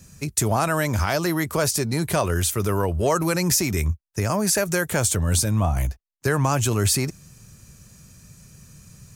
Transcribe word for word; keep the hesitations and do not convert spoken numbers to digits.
To honoring highly requested new colors for their award-winning seating, they always have their customers in mind. Their modular seating...